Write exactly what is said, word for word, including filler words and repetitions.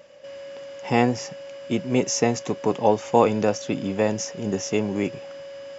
hence it made sense to put all four industry events in the same week